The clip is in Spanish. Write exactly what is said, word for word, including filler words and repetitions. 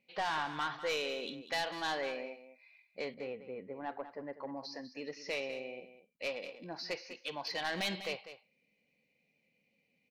esta más de interna de, de, de, de una cuestión de cómo sentirse, eh, no sé si emocionalmente